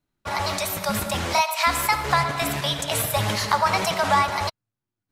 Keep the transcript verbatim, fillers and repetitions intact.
On your disco stick, let's have some fun. This beat is sick. I wanna take a ride on your